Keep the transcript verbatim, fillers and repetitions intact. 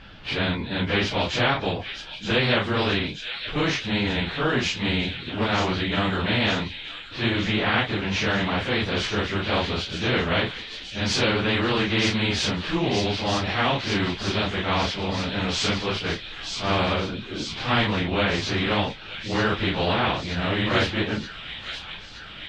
and, and Baseball Chapel, they have really pushed me and encouraged me when I was a younger man to be active in sharing my faith, as Scripture tells us to do, right? And so they really gave me some tools on how to present the gospel in, in a simplistic, uh, timely way, so you don't wear people out, you know? You right. just be,